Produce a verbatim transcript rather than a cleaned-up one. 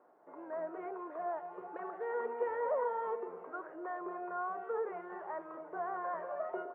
منها من غير كاس سخنة من عطر الأنفاس.